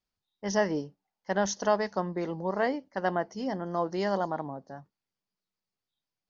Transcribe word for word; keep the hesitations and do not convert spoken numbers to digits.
És a dir, que no es trobe com Bill Murray cada matí en un nou dia de la marmota.